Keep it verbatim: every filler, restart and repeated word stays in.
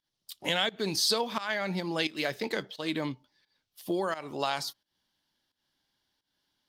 And I've been so high on him lately. I think I've played him four out of the last